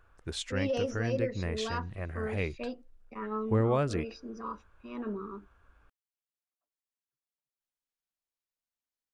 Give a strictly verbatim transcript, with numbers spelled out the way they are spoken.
the strength of her indignation and her hate. Where was he? Off Panama.